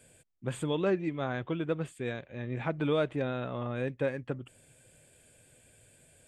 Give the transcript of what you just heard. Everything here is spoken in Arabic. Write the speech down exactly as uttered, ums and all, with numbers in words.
بس والله دي مع كل ده، بس يعني لحد دلوقتي، آه، انت انت